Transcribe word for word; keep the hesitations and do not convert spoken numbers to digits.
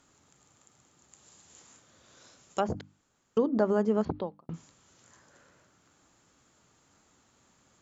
построй маршрут до владивостока